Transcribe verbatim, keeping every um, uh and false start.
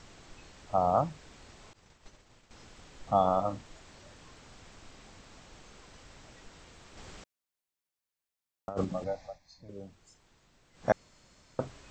हाँ हाँ। और मगरमच्छ